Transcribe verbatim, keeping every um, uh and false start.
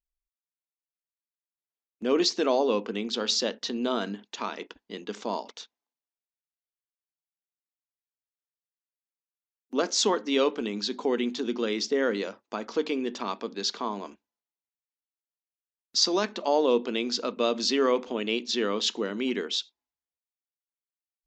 Notice that all openings are set to None type in default. Let's sort the openings according to the glazed area by clicking the top of this column. Select all openings above zero point eight zero square meters.